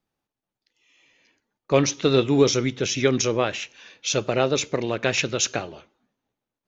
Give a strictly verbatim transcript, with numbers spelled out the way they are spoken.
Consta de dues habitacions a baix, separades per la caixa d'escala.